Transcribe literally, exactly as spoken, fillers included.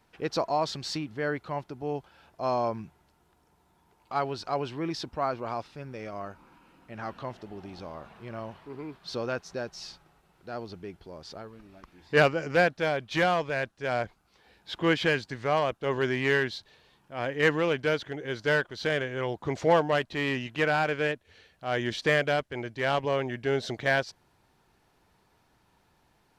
It's an awesome seat, very comfortable. Um, I was I was really surprised with how thin they are and how comfortable these are, you know. Mm-hmm. So that's that's that was a big plus. I really like these. Yeah, th that uh, gel that uh, Squish has developed over the years, uh, it really does, as Derek was saying, it'll conform right to you. You get out of it, uh, you stand up in the Diablo and you're doing some casts.